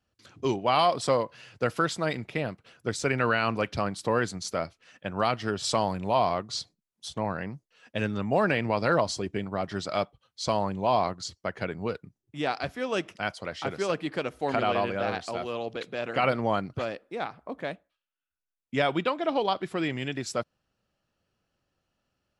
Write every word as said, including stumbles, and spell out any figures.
Oh, wow. So their first night in camp, they're sitting around like telling stories and stuff. And Roger's sawing logs, snoring. And in the morning, while they're all sleeping, Roger's up sawing logs by cutting wood. Yeah, I feel like that's what I should have I feel said. Like you could have formulated that a little bit better. Got it in one. But yeah, okay. Yeah, we don't get a whole lot before the immunity stuff.